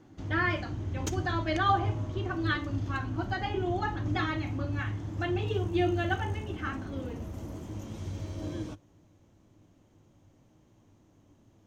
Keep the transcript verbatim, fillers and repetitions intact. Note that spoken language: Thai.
ได้แต่เดี๋ยวกูจะเอาไปเล่าให้ที่ทำงานมึงฟังเขาจะได้รู้ว่าสันดานอย่างมึงอ่ะมันไม่ยืมยืมเงินแล้วมันไม่มีทางคืน